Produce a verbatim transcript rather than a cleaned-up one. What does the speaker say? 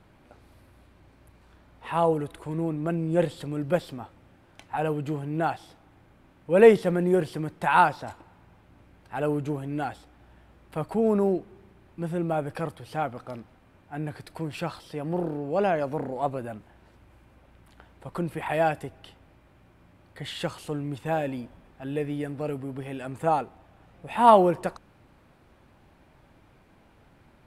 حاولوا تكونون من يرسم البسمة على وجوه الناس، وليس من يرسم التعاسة على وجوه الناس. فكونوا مثل ما ذكرت سابقا أنك تكون شخص يمر ولا يضر أبدا، فكن في حياتك كالشخص المثالي الذي ينضرب به الأمثال، وحاول تق